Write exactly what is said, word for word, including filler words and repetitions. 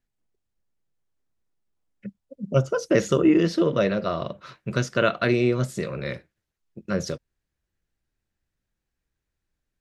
まあ、確かにそういう商売なんか昔からありますよね。なんでしょう。